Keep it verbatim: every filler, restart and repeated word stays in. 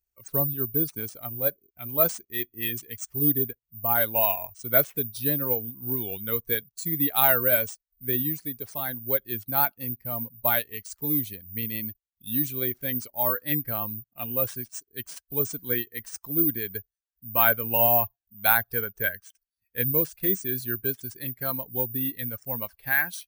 from your business unless, unless it is excluded by law. So that's the general rule. Note that to the I R S, they usually define what is not income by exclusion, meaning usually things are income unless it's explicitly excluded by the law. Back to the text. In most cases, your business income will be in the form of cash,